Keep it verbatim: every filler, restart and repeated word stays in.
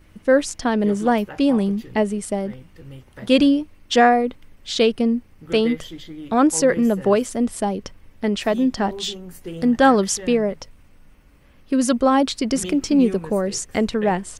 first time in his life feeling, as he said, giddy, jarred, shaken, faint, uncertain of voice and sight, and tread and touch, and dull of spirit. He was obliged to discontinue the course and to rest.